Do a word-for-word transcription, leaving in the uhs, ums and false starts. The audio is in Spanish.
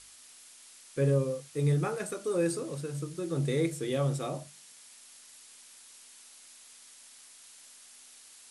Pero en el manga está todo eso, o sea, está todo el contexto ya avanzado.